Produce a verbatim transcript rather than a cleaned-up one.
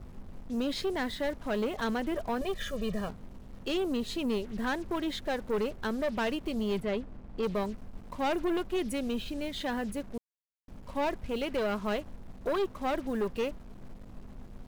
Machine আসার ফলে আমাদের অনেক সুবিধা। এই মেশিনে ধান পরিষ্কার করে আমরা বাড়িতে নিয়ে যাই এবং খড়গুলোকে যে মেশিনের সাহায্যে খড় ফেলে দেওয়া হয়, ওই খড়গুলোকে